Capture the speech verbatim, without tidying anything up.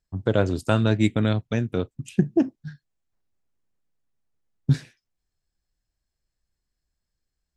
Pero asustando aquí con esos cuentos.